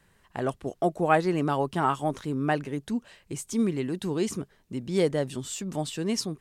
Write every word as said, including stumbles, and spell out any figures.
Alors pour encourager les Marocains à rentrer malgré tout et stimuler le tourisme, des billets d'avion subventionnés sont